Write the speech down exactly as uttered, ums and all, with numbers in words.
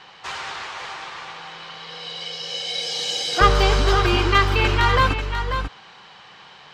হাতে ধরে নাকে নালক